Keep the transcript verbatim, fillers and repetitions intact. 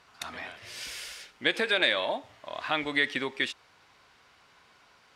아멘. 몇 해 전에요, 어, 한국의 기독교